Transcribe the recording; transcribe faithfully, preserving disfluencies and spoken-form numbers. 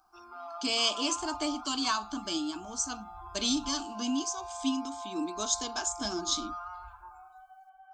que é extraterritorial também. A moça briga do início ao fim do filme. Gostei bastante.